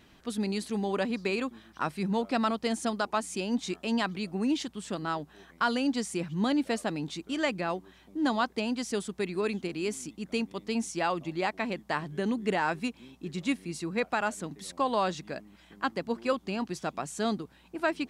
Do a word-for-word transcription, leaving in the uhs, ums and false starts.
O ministro Moura Ribeiro afirmou que a manutenção da paciente em abrigo institucional, além de ser manifestamente ilegal, não atende seu superior interesse e tem potencial de lhe acarretar dano grave e de difícil reparação psicológica. Até porque o tempo está passando e vai ficar